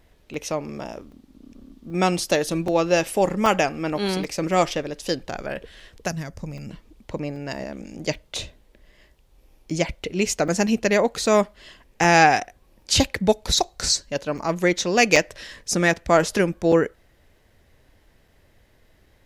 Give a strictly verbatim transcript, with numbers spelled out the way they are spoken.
liksom mönster som både formar den men också mm. liksom rör sig väldigt fint över. Den här på min, på min eh, hjärt, hjärtlista. Men sen hittade jag också eh, Checkbox Socks, heter de, av Rachel Leggett, som är ett par strumpor